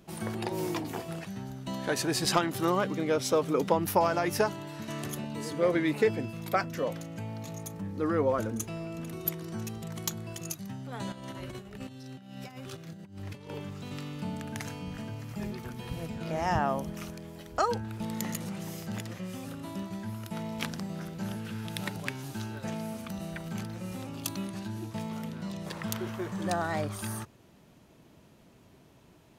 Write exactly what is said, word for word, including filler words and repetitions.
Okay, so this is home for the night. We're going to go have ourselves a little bonfire later. This is where we'll be keeping. Backdrop. The real island. Go. Oh! Nice.